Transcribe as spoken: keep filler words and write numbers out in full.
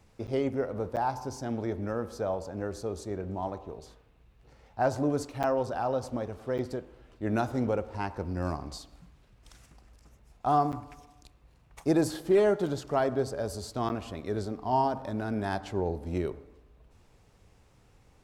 behavior of a vast assembly of nerve cells and their associated molecules. As Lewis Carroll's Alice might have phrased it, you're nothing but a pack of neurons. Um, it is fair to describe this as astonishing. It is an odd and unnatural view.